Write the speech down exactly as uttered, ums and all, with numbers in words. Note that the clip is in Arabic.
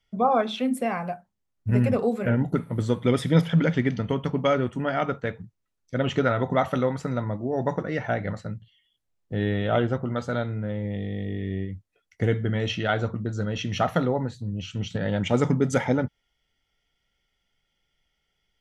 أربعة وعشرين ساعة لا، ده كده امم يعني اوفر. ممكن بالظبط. لا بس في ناس بتحب الاكل جدا، تقعد تاكل بقى طول ما هي قاعده بتاكل. انا مش كده، انا باكل عارفه اللي هو مثلا لما اجوع وباكل اي حاجه مثلا. إيه عايز اكل مثلا إيه، كريب ماشي، عايز اكل بيتزا ماشي، مش عارفه اللي هو مش مش مش يعني مش عايز اكل بيتزا حالا.